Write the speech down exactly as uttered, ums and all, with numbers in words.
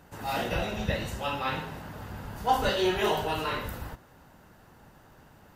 Uh, you're telling me that it's one line. What's the area of one line?